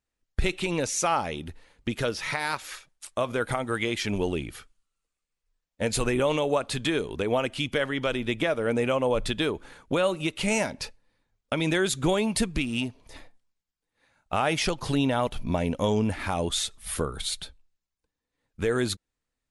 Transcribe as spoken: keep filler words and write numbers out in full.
picking a side because half of their congregation will leave. And so they don't know what to do. They want to keep everybody together, and they don't know what to do. Well, you can't. I mean, there's going to be, I shall clean out mine own house first. There is,